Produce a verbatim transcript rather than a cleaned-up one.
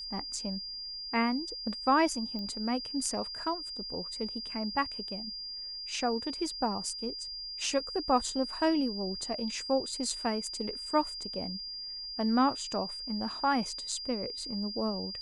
at him, and, advising him to make himself comfortable till he came back again, shouldered his basket, shook the bottle of holy water in Schwartz's face till it frothed again, and marched off in the highest spirits in the world.